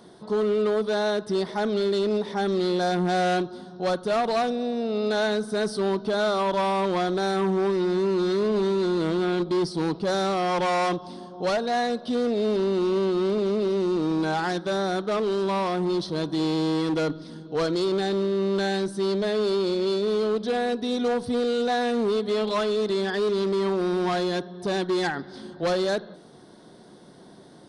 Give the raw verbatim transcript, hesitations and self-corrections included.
كل ذات حمل حملها وترى الناس سكارى وما هم بسكارى ولكن عذاب الله شديد. ومن الناس من يجادل في الله بغير علم ويتبع ويتبع